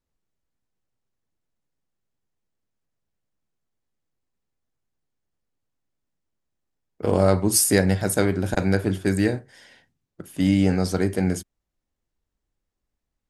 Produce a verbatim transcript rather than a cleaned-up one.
هو بص، يعني حسب اللي خدناه في الفيزياء، في نظرية النسبة.